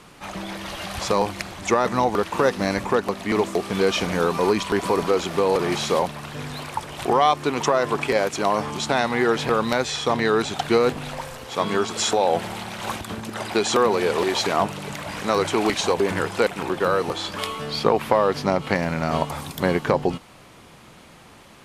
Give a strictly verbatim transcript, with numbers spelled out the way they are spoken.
So driving over the creek, man, the creek looked beautiful condition here, at least three foot of visibility. So we're opting to try for cats. You know, this time of year is hit or miss. Some years it's good, some years it's slow. This early at least, you know. Another two weeks they'll be in here thick regardless. So far it's not panning out. Made a couple